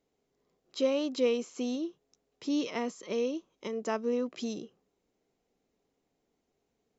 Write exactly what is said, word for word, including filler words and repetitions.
J J C P S A and W P